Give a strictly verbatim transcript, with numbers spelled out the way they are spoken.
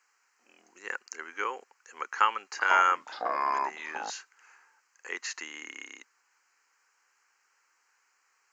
Yeah, there we go. In my common tab, I'm going to use H D